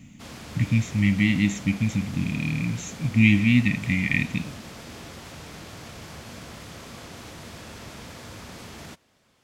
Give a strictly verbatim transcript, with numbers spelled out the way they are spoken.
because maybe it's because of the gravy that they added.